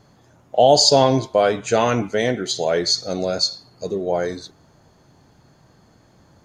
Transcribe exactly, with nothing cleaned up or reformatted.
All songs by John Vanderslice unless otherwise